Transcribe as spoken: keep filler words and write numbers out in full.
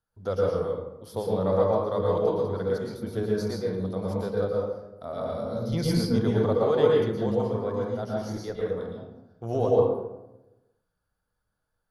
даже условно работал, работал в Энергетическом институте исследований, потому что это э, единственная в мире лаборатория, где можно проводить наши исследования. Вот.